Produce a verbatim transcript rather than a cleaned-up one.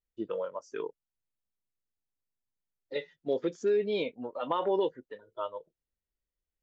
いいと思いますよ。え、もう普通に、もう、あ麻婆豆腐ってなんかあの、